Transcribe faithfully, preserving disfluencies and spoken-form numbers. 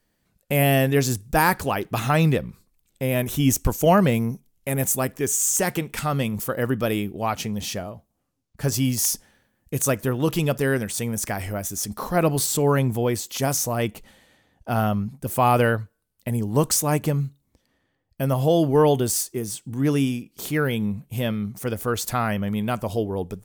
and there's this backlight behind him, and he's performing, and it's like this second coming for everybody watching the show, because he's, it's like they're looking up there and they're seeing this guy who has this incredible soaring voice, just like um, the Father, and he looks like him, and the whole world is is really hearing him for the first time. I mean, not the whole world, but